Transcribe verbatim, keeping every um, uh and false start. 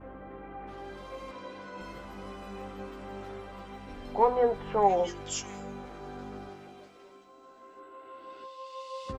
Коммент шоу.